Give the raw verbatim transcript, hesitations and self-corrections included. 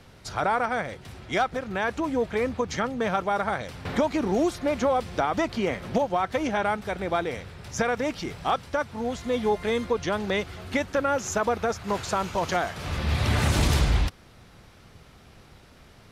हरा रहा है या फिर नाटो यूक्रेन को जंग में हरवा रहा है, क्योंकि रूस ने जो अब दावे किए हैं वो वाकई हैरान करने वाले हैं। जरा देखिए अब तक रूस ने यूक्रेन को जंग में कितना जबरदस्त नुकसान पहुंचाया है।